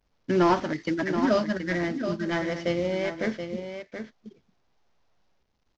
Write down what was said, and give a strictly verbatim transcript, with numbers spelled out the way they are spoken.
Nossa, vai ser maravilhoso, na verdade. Na verdade, vai ser perfeito.